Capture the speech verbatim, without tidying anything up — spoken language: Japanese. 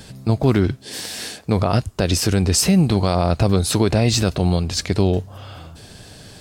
残るのがあったりするんで、鮮度が多分すごい大事だと思うんですけど、